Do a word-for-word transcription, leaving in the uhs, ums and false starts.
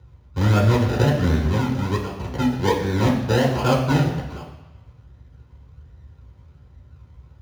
Mais non pas, mais non, votre couple va être pas à